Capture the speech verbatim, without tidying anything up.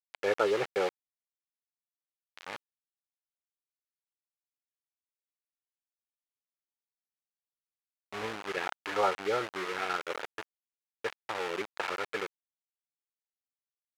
Pero yo les quedo. Mira, lo había olvidado. Mis favoritas, ahora que lo